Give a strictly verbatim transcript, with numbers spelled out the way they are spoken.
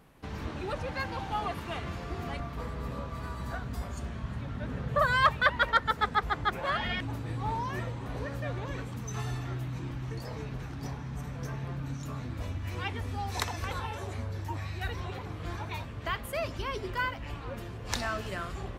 What you done before was good. Like, I just go. I just, you gotta go. Okay. That's it. Yeah, you got it. No, you don't.